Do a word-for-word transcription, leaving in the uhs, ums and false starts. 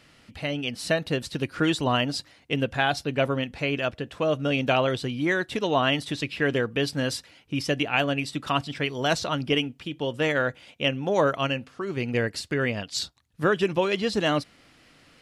paying incentives to the cruise lines. In the past, the government paid up to twelve million dollars a year to the lines to secure their business. He said the island needs to concentrate less on getting people there and more on improving their experience. Virgin Voyages announced